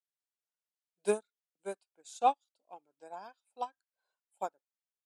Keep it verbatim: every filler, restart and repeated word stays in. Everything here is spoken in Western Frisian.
Der wurdt besocht om it draachvlak foar de